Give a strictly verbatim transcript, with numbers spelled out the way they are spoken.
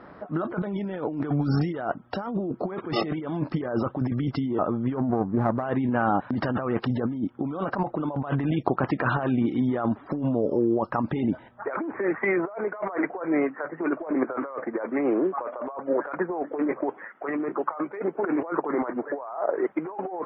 Labda pengine ungeguzia tangu kuwepo sheria mpya za kudhibiti vyombo vya habari na mitandao ya kijamii, umeona kama kuna mabadiliko katika hali ya mfumo wa kampeni? Si sidhani kama ilikuwa ni tatizo, ilikuwa ni mitandao ya kijamii, kwa sababu tatizo kwenye kwenye kampeni kule ni watu kwenye majukwaa kidogo